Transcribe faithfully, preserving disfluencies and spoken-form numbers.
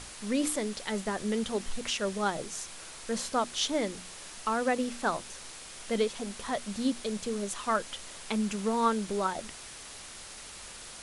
Recent as that mental picture was, Rostopchin already felt that it had cut deep into his heart and drawn blood.